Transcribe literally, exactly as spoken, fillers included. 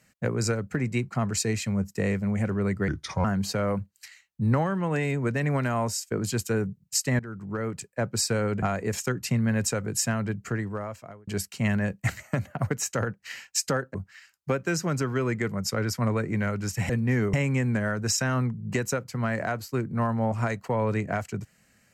It was a pretty deep conversation with Dave, and we had a really great time. So normally with anyone else, if it was just a standard rote episode, uh, if thirteen minutes of it sounded pretty rough, I would just can it and I would start, start. But this one's a really good one. So I just want to let you know, just anew, hang in there. The sound gets up to my absolute normal high quality after the